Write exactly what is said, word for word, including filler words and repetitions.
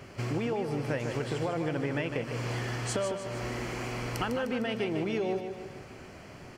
wheels and things, which is what I'm going to be making. So I'm going to be making wheels